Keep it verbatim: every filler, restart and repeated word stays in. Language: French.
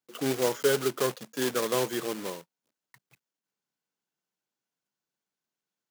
se trouve en faible quantité dans l'environnement.